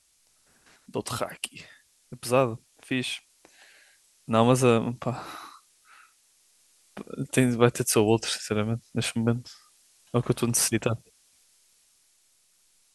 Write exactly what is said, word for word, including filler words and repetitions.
Dothraki. É pesado, fixe. Não, mas ah, pá, tem, vai ter de ser outro, sinceramente, neste momento. É o que eu estou necessitando.